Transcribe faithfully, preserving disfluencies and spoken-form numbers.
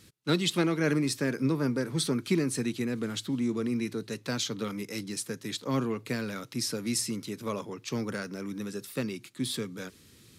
Nagy István agrárminiszter november huszonkilencedikén ebben a stúdióban indított egy társadalmi egyeztetést, arról kell-e a Tisza vízszintjét valahol Csongrádnál úgynevezett fenék küszöbbel